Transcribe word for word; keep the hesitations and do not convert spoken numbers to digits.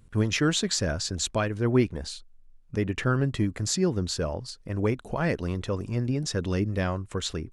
To ensure success in spite of their weakness, they determined to conceal themselves and wait quietly until the Indians had lain down for sleep.